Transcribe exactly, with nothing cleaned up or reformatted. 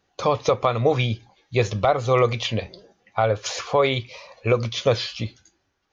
To, co pan mówi, jest bardzo logiczne, ale w swojej logiczności.